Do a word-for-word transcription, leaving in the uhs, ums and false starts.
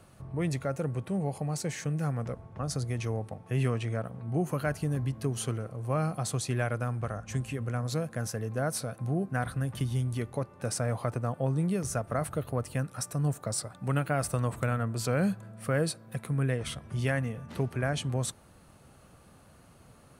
Bu indikator butun vohamasi shundami deb men sizga javobim. Yo'q jigarim, bu faqatgina bitta usuli va asosiylaridan biri. Chunki bilamiz, konsolidatsiya bu narxni keyingi katta sayohatidan oldingi zapravka qilayotgan ostanovkasi. Bunaqa ostanovkalarni biz phase accumulation, ya'ni to'plash bosqichi